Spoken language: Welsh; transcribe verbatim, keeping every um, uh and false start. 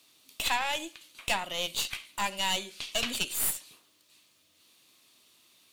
Cae, garej, angau, ymhlith.